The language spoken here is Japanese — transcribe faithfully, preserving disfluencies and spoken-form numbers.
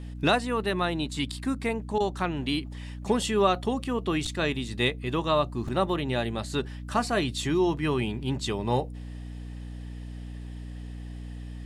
ラジオで毎日聞く健康管理。今週は東京都医師会理事で江戸川区船堀にあります葛西中央病院院長の